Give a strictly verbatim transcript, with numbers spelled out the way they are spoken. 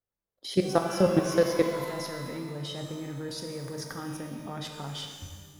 She is also an associate professor of English at the University of Wisconsin-Oshkosh.